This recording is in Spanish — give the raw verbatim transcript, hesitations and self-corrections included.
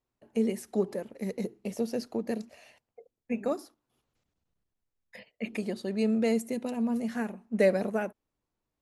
El scooter, e- e- esos scooters ricos, es que yo soy bien bestia para manejar, de verdad.